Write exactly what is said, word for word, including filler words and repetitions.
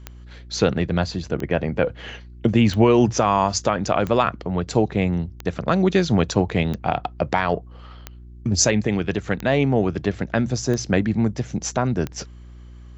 certainly the message that we're getting, that these worlds are starting to overlap, and we're talking different languages, and we're talking uh, about the same thing with a different name or with a different emphasis, maybe even with different standards.